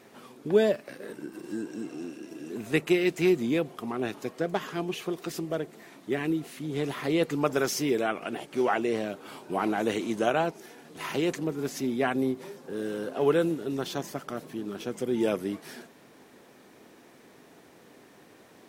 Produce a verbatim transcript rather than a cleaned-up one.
والذكاءات هذه يبقى معناها تتبعها مش في القسم برك، يعني في الحياة المدرسية نحكيو عليها وعن عليها إدارات الحياة المدرسية، يعني أولا النشاط الثقافي، النشاط الرياضي،